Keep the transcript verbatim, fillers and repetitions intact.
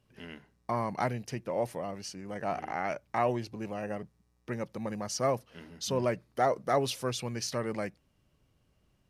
Mm. Um, I didn't take the offer, obviously. Like, mm-hmm. I, I, I always believe like, I got to bring up the money myself. Mm-hmm. So, like, that that was first when they started, like,